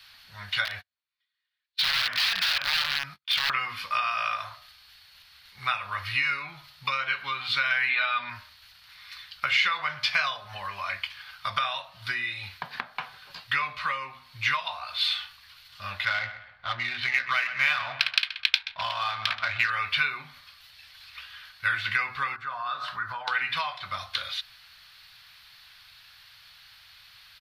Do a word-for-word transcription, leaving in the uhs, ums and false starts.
Okay. So I did that one sort of, uh, not a review, but it was a, um, a show and tell, more like, about the GoPro Jaws. Okay. I'm using it right now on a Hero two. There's the GoPro Jaws. We've already talked about this.